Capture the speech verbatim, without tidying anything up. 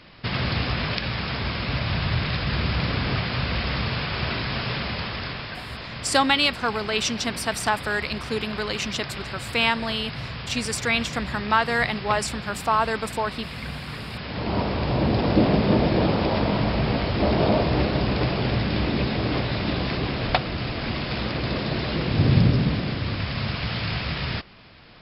So many of her relationships have suffered, including relationships with her family. She's estranged from her mother and was from her father before he...